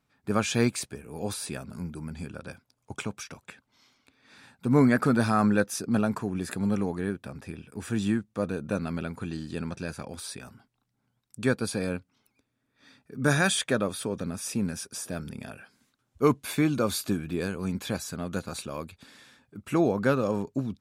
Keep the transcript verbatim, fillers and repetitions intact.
Det var Shakespeare och Ossian ungdomen hyllade, och Klopstock. De unga kunde Hamlets melankoliska monologer utan till och fördjupade denna melankoli genom att läsa Ossian. Goethe säger: behärskad av sådana sinnesstämningar, uppfylld av studier och intressen av detta slag, plågad av